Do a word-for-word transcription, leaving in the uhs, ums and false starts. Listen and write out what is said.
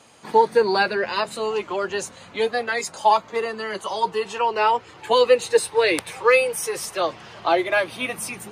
quilted leather, absolutely gorgeous. You have that nice cockpit in there. It's all digital now. twelve inch display, train system. Uh, you're gonna have heated seats